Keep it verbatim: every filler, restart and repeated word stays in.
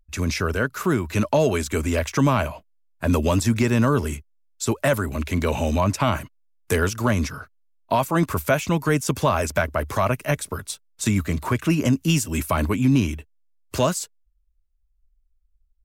to ensure their crew can always go the extra mile, and the ones who get in early so everyone can go home on time. There's Grainger, offering professional-grade supplies backed by product experts so you can quickly and easily find what you need. Plus,